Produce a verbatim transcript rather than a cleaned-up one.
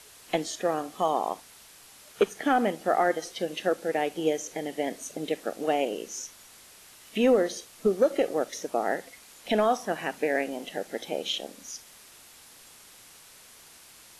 and strong call. It's common for artists to interpret ideas and events in different ways. Viewers who look at works of art can also have varying interpretations.